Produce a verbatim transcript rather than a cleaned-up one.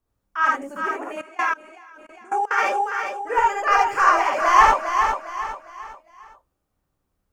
อ่านหนังสือพิมพ์วันนี้ยังดูไหมเรื่องนั้นได้ข่าวใหญ่แล้ว